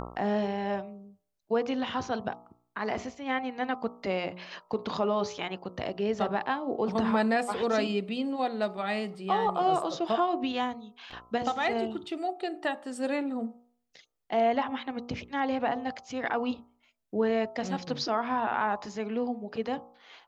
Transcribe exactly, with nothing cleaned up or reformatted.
آم، وادي اللي حصل بقى على اساس يعني ان انا كنت كنت خلاص، يعني كنت اجازة طب بقى وقلت هما هاخد ناس راحتي. قريبين ولا بعاد اه يعني اه أصدقاء؟ صحابي يعني. طب بس عادي كنت ممكن تعتذري لهم. آه لا، ما احنا متفقين عليها بقالنا كتير قوي، وكسفت مم. بصراحة اعتذر لهم وكده.